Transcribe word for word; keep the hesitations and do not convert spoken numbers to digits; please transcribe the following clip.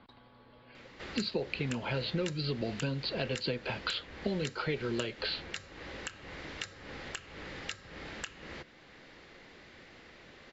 This volcano has no visible vents at its apex, only crater lakes.